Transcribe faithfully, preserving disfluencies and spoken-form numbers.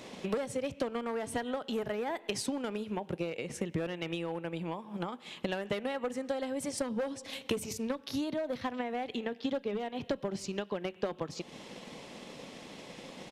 voy a hacer esto, no, no voy a hacerlo, y en realidad es uno mismo, porque es el peor enemigo uno mismo, ¿no? El noventa y nueve por ciento de las veces sos vos que decís, no quiero dejarme ver y no quiero que vean esto por si no conecto o por si...